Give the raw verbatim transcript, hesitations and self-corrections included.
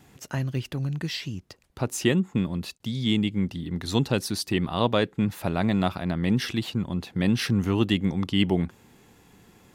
Einrichtungen geschieht. Patienten und diejenigen, die im Gesundheitssystem arbeiten, verlangen nach einer menschlichen und menschenwürdigen Umgebung.